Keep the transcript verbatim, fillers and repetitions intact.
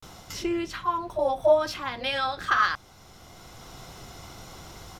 ชื่อช่อง Coco Channel ค่ะ